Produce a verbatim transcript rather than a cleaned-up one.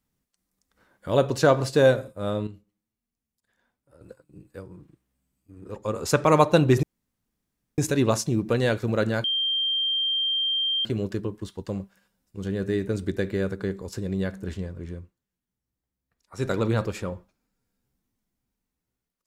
Jo, ale potřeba prostě um, jo, separovat ten business, který vlastní úplně, a k tomu dát nějaký multiple, plus potom samozřejmě ty, ten zbytek je takový jako oceněný nějak tržně, takže asi takhle bych na to šel.